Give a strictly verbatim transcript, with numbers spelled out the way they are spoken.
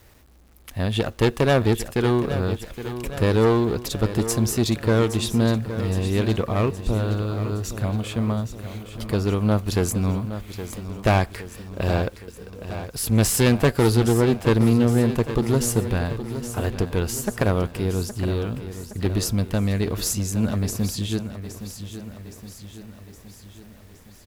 Jo, že a to je teda věc, kterou, kterou třeba teď jsem si říkal, když jsme jeli do Alp s kámošema, teďka zrovna v březnu, tak jsme se jen tak rozhodovali termínově, jen tak podle sebe, ale to byl sakra velký rozdíl, kdyby jsme tam jeli off-season a myslím si, že